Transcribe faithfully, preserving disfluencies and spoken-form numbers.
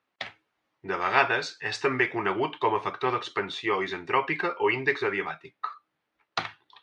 De vegades és també conegut com a factor d'expansió isentròpica o índex adiabàtic.